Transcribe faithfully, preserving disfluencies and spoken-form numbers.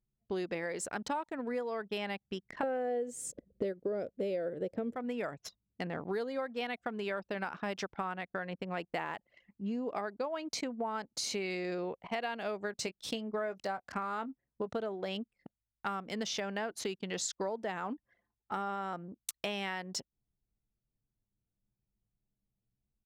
blueberries. I'm talking real organic because they're grow they are they come from the earth, and they're really organic from the earth. They're not hydroponic or anything like that. You are going to want to head on over to king grove dot com. We'll put a link um, in the show notes so you can just scroll down um, and